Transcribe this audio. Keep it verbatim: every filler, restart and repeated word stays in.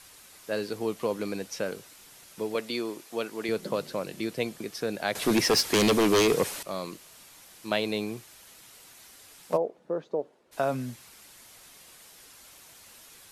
that is a whole problem in itself. But what do you what what are your thoughts on it? Do you think it's an actually sustainable way of um, mining? Well, first off, um,